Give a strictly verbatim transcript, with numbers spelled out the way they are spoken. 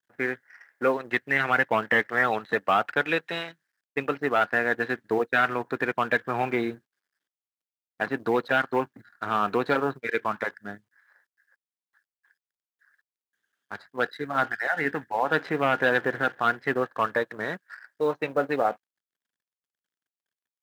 फिर लोग जितने हमारे कॉन्टैक्ट में हैं उनसे बात कर लेते हैं। सिंपल सी बात है, अगर जैसे दो चार लोग तो तेरे कॉन्टैक्ट में होंगे ही। ऐसे दो चार दोस्त हाँ, दो चार दोस्त मेरे कॉन्टैक्ट में हैं। अच्छा, तो अच्छी बात है यार, ये तो बहुत अच्छी बात है अगर तेरे साथ पाँच छह दोस्त कॉन्टैक्ट में हैं, तो सिंपल सी बात